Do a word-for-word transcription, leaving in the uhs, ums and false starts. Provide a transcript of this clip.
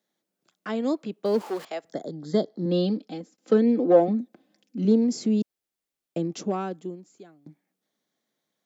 I know people who have the exact name as Fann Wong, Lim Swee and Chua Joon Siang